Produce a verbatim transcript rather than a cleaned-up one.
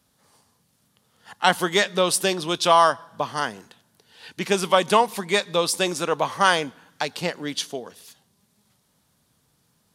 I forget those things which are behind. Because if I don't forget those things that are behind, I can't reach forth.